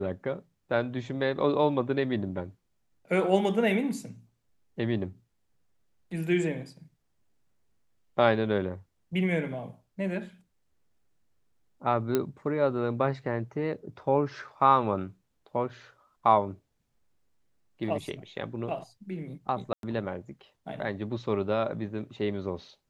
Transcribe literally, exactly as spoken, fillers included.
Bir dakika. Sen düşünmeye ol- olmadığına eminim ben. Öyle olmadığına emin misin? Eminim. Yüzde yüz eminsin. Aynen öyle. Bilmiyorum abi. Nedir? Abi Puri Adaların başkenti Tórshavn. Tórshavn gibi bir Pas. şeymiş. Yani bunu Pas. Bilmiyorum. asla bilemezdik. Aynen. Bence bu soruda bizim şeyimiz olsun.